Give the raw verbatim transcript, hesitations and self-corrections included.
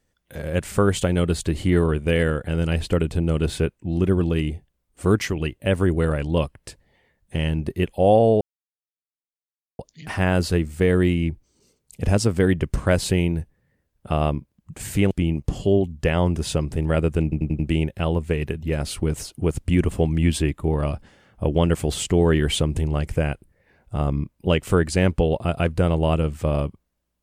at first I noticed it here or there, and then I started to notice it literally, virtually everywhere I looked. And it all has a very, it has a very depressing um, feeling, being pulled down to something rather than being elevated. Yes, with with beautiful music or a, a wonderful story or something like that. Um, like for example, I, I've done a lot of uh,